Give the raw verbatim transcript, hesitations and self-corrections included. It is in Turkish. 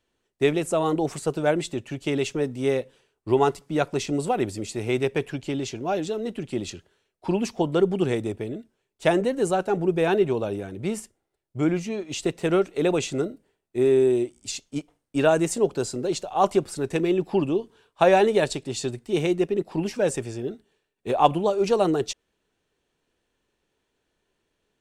Devlet zamanında o fırsatı vermiştir. Türkiye'leşme diye romantik bir yaklaşımımız var ya bizim, işte H D P Türkiye'leşir mi? Hayır canım, ne Türkiye'leşir? Kuruluş kodları budur H D P'nin. Kendileri de zaten bunu beyan ediyorlar yani. Biz bölücü işte terör elebaşının e, iradesi noktasında işte altyapısını, temelini kurdu, hayalini gerçekleştirdik diye H D P'nin kuruluş felsefesinin e, Abdullah Öcalan'dan